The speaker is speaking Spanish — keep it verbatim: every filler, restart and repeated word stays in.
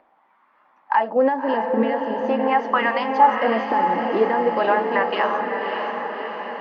Algunas de las primeras insignias fueron hechas en estaño y eran de color plateado.